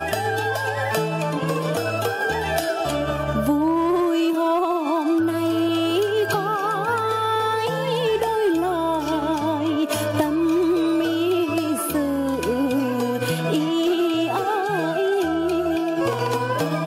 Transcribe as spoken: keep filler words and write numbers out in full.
Vui hôm nay có đôi lời tâm ý sự ý ơi.